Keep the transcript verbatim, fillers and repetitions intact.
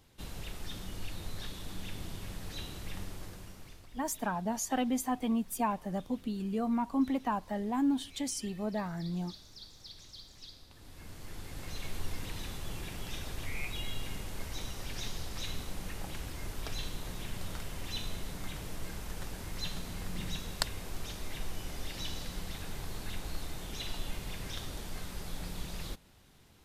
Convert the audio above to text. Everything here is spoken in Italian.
La strada sarebbe stata iniziata da Popilio ma completata l'anno successivo da Annio.